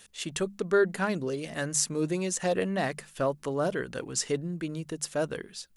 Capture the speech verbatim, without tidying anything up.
She took the bird kindly, and smoothing his head and neck, felt the letter that was hidden beneath its feathers.